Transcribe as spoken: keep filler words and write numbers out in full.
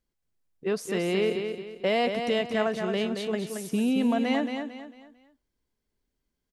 Eu sei. É que tem aquelas lentes lá em cima, né?